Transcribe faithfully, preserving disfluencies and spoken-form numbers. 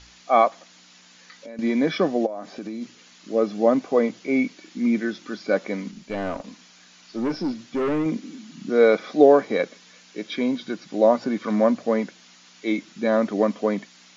up, and the initial velocity was one point eight meters per second down. So this is during the floor hit. It changed its velocity from one point eight down to one point